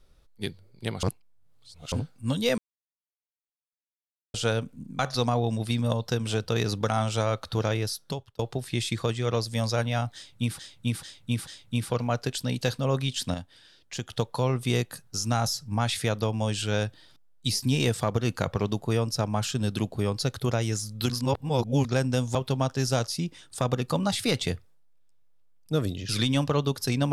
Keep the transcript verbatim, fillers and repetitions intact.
Nie, nie masz. No nie ma. Że bardzo mało mówimy o tym, że to jest branża, która jest top topów, jeśli chodzi o rozwiązania inf, inf, inf, informatyczne i technologiczne. Czy ktokolwiek z nas ma świadomość, że istnieje fabryka produkująca maszyny drukujące, która jest względem w automatyzacji fabryką na świecie? No widzisz. Z linią produkcyjną